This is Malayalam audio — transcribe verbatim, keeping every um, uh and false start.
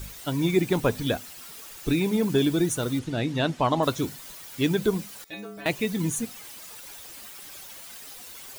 അംഗീകരിക്കാൻ പറ്റില്ല. പ്രീമിയം ഡെലിവറി സർവീസിനായി ഞാൻ പണമടച്ചു, എന്നിട്ടും എന്റെ പാക്കേജ് മിസ്സിംഗ്.